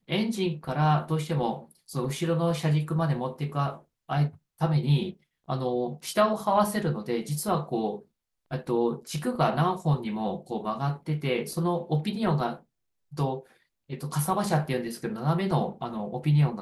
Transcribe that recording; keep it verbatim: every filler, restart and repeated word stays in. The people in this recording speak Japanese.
エンジンからどうしても、その後ろの車軸まで持っていくために、あの、下を這わせるので、実はこう、あと、軸が何本にもこう曲がってて、そのオピニオンが、と、えっと、かさばしゃっていうんですけど、斜めの、あの、オピニオンが